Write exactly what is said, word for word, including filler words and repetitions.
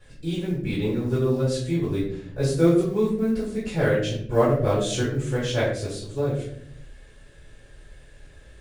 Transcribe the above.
even beating a little less feebly, as though the movement of the carriage had brought about a certain fresh access of life.